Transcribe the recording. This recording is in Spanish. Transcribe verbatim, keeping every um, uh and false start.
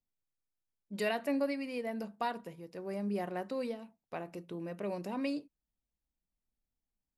Yo la tengo dividida en dos partes. Yo te voy a enviar la tuya para que tú me preguntes a mí.